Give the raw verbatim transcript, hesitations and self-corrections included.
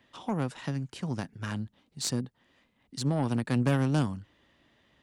horror of having killed that man, he said, is more than I can bear alone.